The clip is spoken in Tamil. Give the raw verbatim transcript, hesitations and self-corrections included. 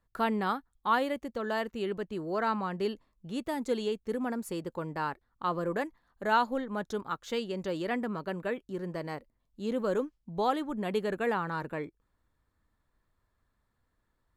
கண்ணா ஆயிரத்து தொள்ளாயிரத்து எழுபத்தி ஓராம் ஆண்டில் கீதாஞ்சலியை திருமணம் செய்து கொண்டார், அவருடன் ராகுல் மற்றும் அக்ஷய் என்ற இரண்டு மகன்கள் இருந்தனர், இருவரும் பாலிவுட் நடிகர்களானார்கள்.